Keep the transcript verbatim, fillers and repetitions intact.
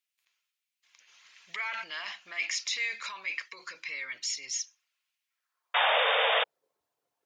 Radner makes two comic book appearances.